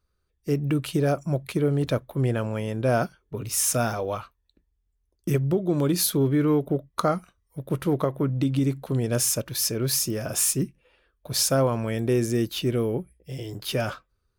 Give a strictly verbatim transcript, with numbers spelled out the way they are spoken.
eddukira mu kilomita kkumi na mwenda buli ssaawa. Ebbugumu lisuubirwa okukka okutuuka ku digiri kkumi na ssatu Selusiyasi ku ssaawa mwenda ez'ekiro enkya.